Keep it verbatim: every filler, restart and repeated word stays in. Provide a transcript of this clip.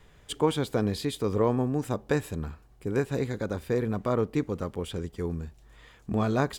σκόσασταν εσείς στο δρόμο μου θα πέθαινα και δεν θα είχα καταφέρει να πάρω τίποτα από όσα δικαιούμαι. Μου αλλάξατε